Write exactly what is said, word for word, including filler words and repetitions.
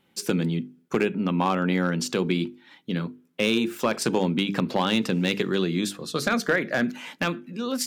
system and you put it in the modern era and still be, you know, A, flexible and B, compliant and make it really useful. So it sounds great. And now let's